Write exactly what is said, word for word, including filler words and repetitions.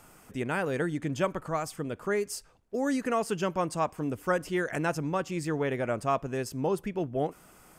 The Annihilator, you can jump across from the crates, or you can also jump on top from the front here, and that's a much easier way to get on top of this. Most people won't